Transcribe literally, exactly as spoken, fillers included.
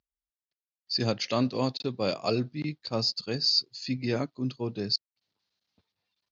Sie hat Standorte bei Albi, Castres, Figeac und Rodez.